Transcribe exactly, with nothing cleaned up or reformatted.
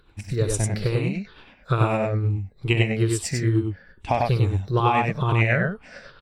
the S N K, um, getting used to talking live on air.